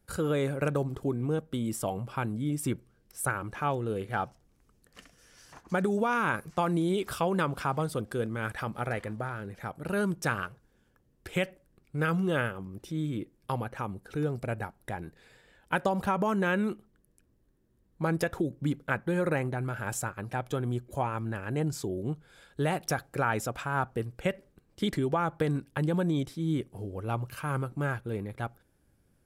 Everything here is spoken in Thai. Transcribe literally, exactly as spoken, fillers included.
เคยระดมทุนเมื่อปีสองพันยี่สิบสามเท่าเลยครับมาดูว่าตอนนี้เขานำคาร์บอนส่วนเกินมาทำอะไรกันบ้างนะครับเริ่มจากเพชรน้ำงามที่เอามาทำเครื่องประดับกันอะตอมคาร์บอนนั้นมันจะถูกบีบอัดด้วยแรงดันมหาศาลครับจนมีความหนาแน่นสูงและจะกลายสภาพเป็นเพชรที่ถือว่าเป็นอัญมณีที่โอ้โหล้ำค่ามากๆเลยนะครับ